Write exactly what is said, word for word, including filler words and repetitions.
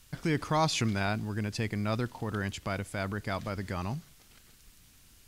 Directly across from that, we're going to take another quarter inch bite of fabric out by the gunnel.